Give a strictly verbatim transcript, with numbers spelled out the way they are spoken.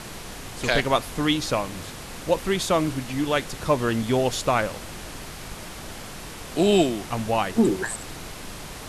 So okay. think about three songs. What three songs would you like to cover in your style? Ooh. And why? Ooh.